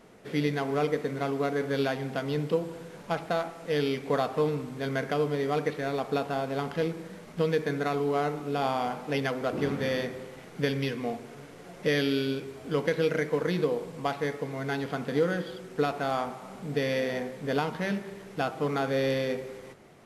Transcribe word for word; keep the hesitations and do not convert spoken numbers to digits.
El desfile inaugural que tendrá lugar desde el Ayuntamiento hasta el corazón del mercado medieval, que será la Plaza del Ángel, donde tendrá lugar la, la inauguración de, del mismo. El, lo que es el recorrido va a ser como en años anteriores, Plaza de, del Ángel, la zona de